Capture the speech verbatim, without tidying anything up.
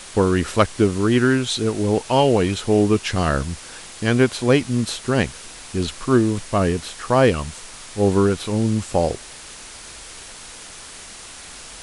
For reflective readers, it will always hold a charm, and its latent strength is proved by its triumph over its own fault.